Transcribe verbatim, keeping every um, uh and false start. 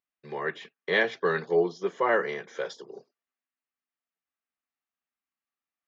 In March, Ashburn holds the Fire Ant Festival.